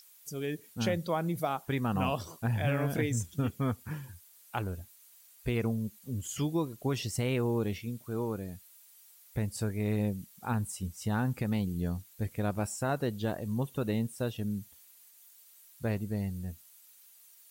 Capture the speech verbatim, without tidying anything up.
che cento ah, anni fa prima no, no erano freschi. Allora, per un, un sugo che cuoce sei ore, cinque ore, penso che anzi sia anche meglio, perché la passata è già è molto densa, c'è... beh dipende,